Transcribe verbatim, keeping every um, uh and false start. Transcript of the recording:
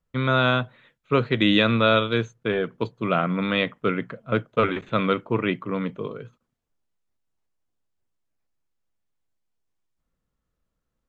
Y me da flojería andar este, postulándome y actuali- actualizando el currículum y todo eso.